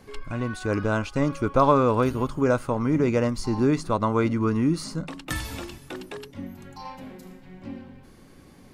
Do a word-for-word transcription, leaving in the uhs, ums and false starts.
Allez, monsieur Albert Einstein, tu veux pas re re retrouver la formule égale M C deux, histoire d'envoyer du bonus?